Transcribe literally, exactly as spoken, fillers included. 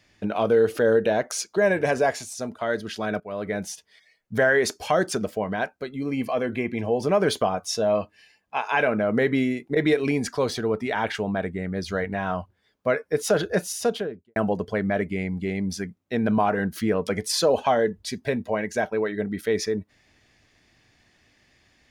and other fairer decks. Granted, it has access to some cards which line up well against various parts of the format, but you leave other gaping holes in other spots. So I, I don't know. Maybe maybe it leans closer to what the actual metagame is right now. But it's such it's such a gamble to play metagame games in the modern field. Like, it's so hard to pinpoint exactly what you're going to be facing.